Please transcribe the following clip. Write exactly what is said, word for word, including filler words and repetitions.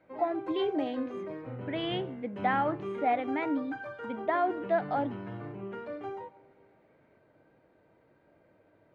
compliments, pray without ceremony, without the or